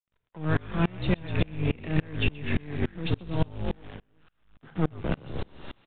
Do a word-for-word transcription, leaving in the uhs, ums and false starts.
We're fine-tuning the energy for your personal purpose.